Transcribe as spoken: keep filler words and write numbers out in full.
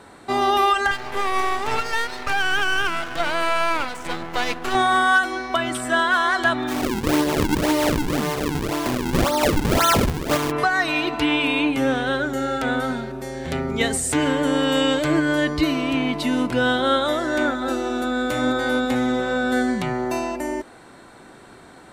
Ulang-ulang bagai sampaikan pai salam pai dia nya sedih juga.